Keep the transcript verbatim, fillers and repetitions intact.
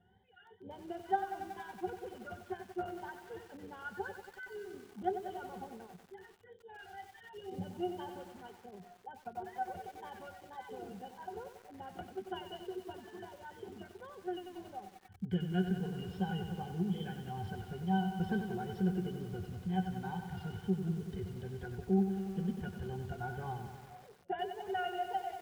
ገነት ቦርሳ የተባሉ ሌላኛዋ ሰልፈኛ በሰልፉ ላይ ስለተገኙበት ምክንያትና ከሰልፉ ምን ውጤት እንደሚጠብቁ የሚከተለውን ተናግረዋል።